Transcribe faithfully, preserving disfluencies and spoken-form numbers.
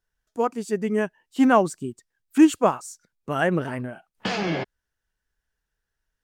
sportliche Dinge hinausgeht. Viel Spaß beim Reinhören.